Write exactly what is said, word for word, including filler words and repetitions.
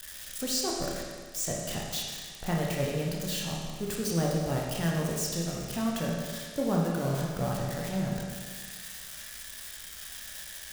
"For supper," said Ketch, penetrating into the shop, which was lighted by a candle that stood on the counter, the one the girl had brought in her hand.